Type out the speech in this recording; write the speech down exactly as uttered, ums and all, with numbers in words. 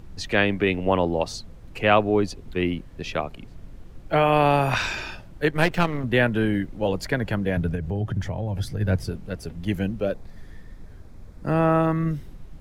This game being won or lost. Cowboys v the Sharkies. Uh, it may come down to, well, it's going to come down to their ball control. Obviously, that's a that's a given. But um,